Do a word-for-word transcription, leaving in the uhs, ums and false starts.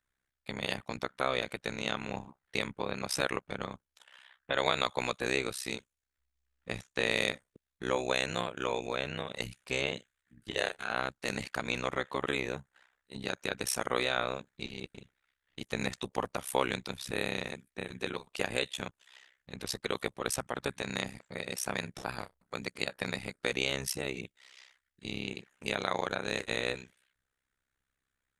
que me hayas contactado ya que teníamos tiempo de no hacerlo, pero, pero bueno, como te digo, sí, este, lo bueno, lo bueno es que ya tenés camino recorrido, y ya te has desarrollado y, y tenés tu portafolio, entonces, de, de lo que has hecho. Entonces creo que por esa parte tenés eh, esa ventaja, pues, de que ya tenés experiencia y, y, y a la hora de,